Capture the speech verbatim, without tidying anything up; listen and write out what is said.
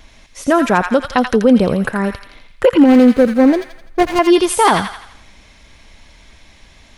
Snowdrop looked out the window and cried, "Good morning, good woman. What have you to sell?"